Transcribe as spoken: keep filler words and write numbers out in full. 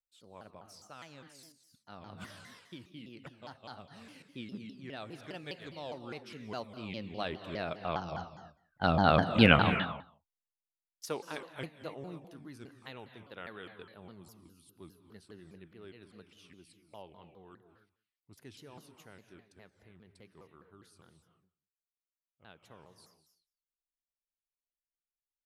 a lot about science. Um, he, he, uh, he, you know, he's going to make them all rich and wealthy and like, yeah, uh, uh, uh, you know. So I, I, the only the reason I don't think that I read that Ellen was, was, was necessarily manipulated as much as she was all on board was because she also tried to, to have Payman take over her son, uh, Charles.